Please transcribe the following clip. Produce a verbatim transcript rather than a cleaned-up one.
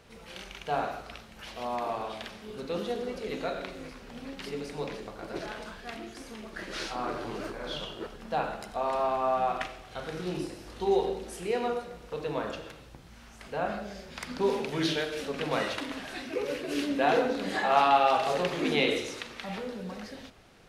Так, а, вы тоже чатаете или как? Или вы смотрите пока, да? А, окей, хорошо. Так, а, определимся, кто слева, тот и мальчик. Да? Кто выше, тот и мальчик. Да? А потом поменяетесь. А вы мальчик?